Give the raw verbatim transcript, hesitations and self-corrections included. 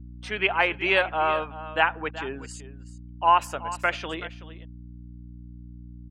to the idea of that which is awesome, especially